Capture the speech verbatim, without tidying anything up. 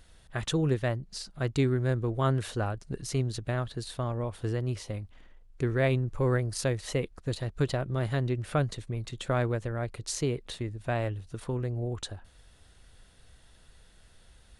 At all events, I do remember one flood that seems about as far off as anything, the rain pouring so thick that I put out my hand in front of me to try whether I could see it through the veil of the falling water.